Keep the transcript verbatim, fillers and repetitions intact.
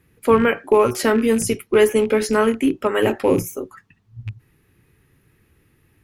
Former World Championship Wrestling personality Pamela Paulshock.